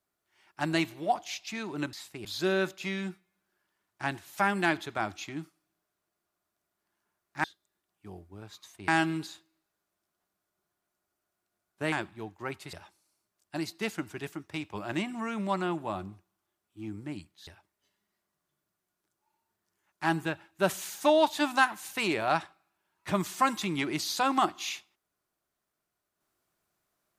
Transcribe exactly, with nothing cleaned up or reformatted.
And they've watched you and observed you and found out about you and your worst fear. And they out your greatest fear. And it's different for different people. And in room one oh one, you meet. And the, the thought of that fear confronting you is so much